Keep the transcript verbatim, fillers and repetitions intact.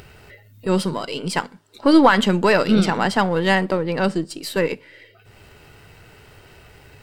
有什么影响，或是完全不会有影响吧、嗯、像我现在都已经二十几岁，